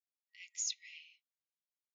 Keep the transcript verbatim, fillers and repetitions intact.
X-ray.